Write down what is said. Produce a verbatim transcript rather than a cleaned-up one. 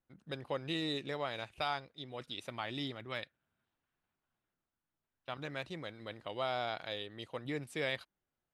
เป็นคนที่เรียกว่าไงนะสร้างอีโมจิสไมลี่มาด้วยจำได้ไหมที่เหมือนเหมือนกับว่าไอ้มีคนยื่นเสื้อให้เขา